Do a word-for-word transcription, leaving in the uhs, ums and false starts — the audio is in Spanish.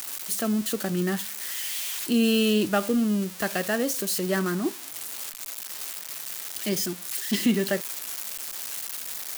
Me gusta mucho caminar. Y va con un tacatá de estos, se llama, ¿no? Eso.